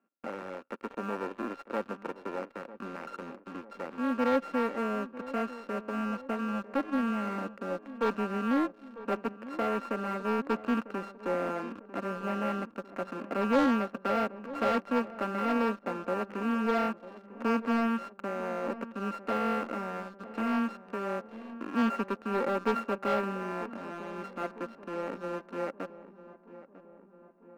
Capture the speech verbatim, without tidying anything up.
в таких умовах дуже складно працювати нашим бійцям. Ну, до речі, під час повномасштабного вторгнення, в ході війни, я підписалася на велику кількість регіональних, так скажемо, районних чатів, каналів, там Балаклія, Кубинськ, такі міста, Бучанськ, інші такі більш локальні міста, великі